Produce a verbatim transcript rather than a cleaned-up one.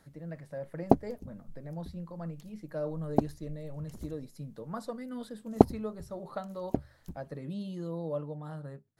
que tienen la que está al frente. Bueno, tenemos cinco maniquís y cada uno de ellos tiene un estilo distinto. Más o menos es un estilo que está buscando atrevido o algo más de